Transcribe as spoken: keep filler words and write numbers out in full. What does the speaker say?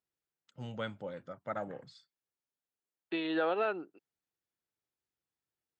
un buen poeta para vos? Y la verdad,